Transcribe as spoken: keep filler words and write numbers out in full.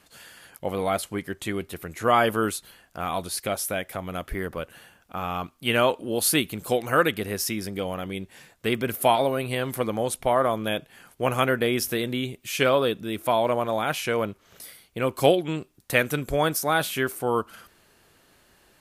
over the last week or two with different drivers. Uh, I'll discuss that coming up here, but um, you know, we'll see. Can Colton Herta get his season going? I mean, they've been following him for the most part on that one hundred Days to Indy show. They they followed him on the last show, and you know, Colton tenth in points last year for